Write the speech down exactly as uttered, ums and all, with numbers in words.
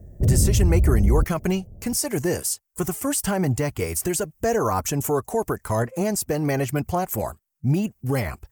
A decision maker in your company? Consider this. For the first time in decades, there's a better option for a corporate card and spend management platform. Meet Ramp.